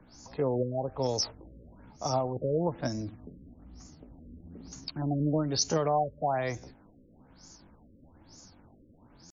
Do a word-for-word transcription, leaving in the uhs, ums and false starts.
kill radicals uh, with olefins. And I'm going to start off by